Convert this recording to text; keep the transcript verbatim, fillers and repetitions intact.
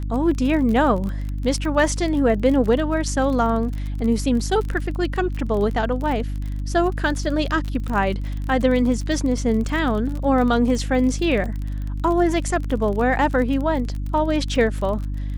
Oh dear, no. Mister Weston, who had been a widower so long, and who seemed so perfectly comfortable without a wife, so constantly occupied, either in his business in town, or among his friends here, always acceptable wherever he went, always cheerful.